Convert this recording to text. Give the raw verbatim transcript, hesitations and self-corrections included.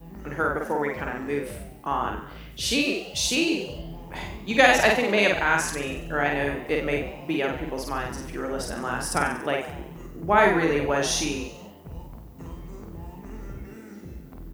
on her before we kind of move on. She, she, you guys, I think may have asked me, or I know it may be on people's minds if you were listening last time, like, why really was she